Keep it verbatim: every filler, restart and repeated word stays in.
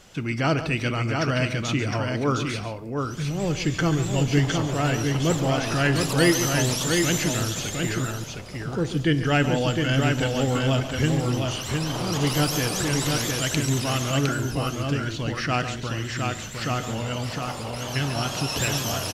So we got to take it on the track and see how it works. Well, it should come as no big surprise. Mudboss drives great with all the suspension arms suspension arms secure. Of course, it didn't drive all that bad with that lower left pin. We got that. We got that. I could move on to other important things like shock spring, shock shock oil, shock oil, and lots of tests.